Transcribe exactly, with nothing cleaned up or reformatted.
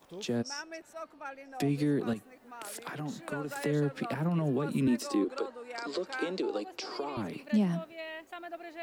just figure, like, I don't go to therapy. I don't know what you need to do, but look into it, like, try. Yeah.